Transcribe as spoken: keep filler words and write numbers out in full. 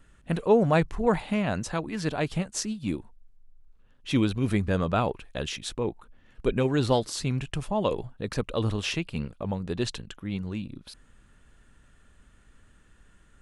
And oh, my poor hands, how is it I can't see you?" She was moving them about as she spoke, but no result seemed to follow, except a little shaking among the distant green leaves.